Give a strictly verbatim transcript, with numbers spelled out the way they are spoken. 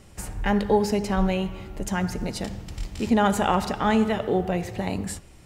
And also tell me the time signature. You can answer after either or both playings.